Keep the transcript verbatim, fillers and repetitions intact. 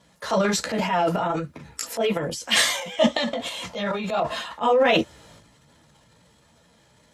colors could have um, flavors. There we go. All right.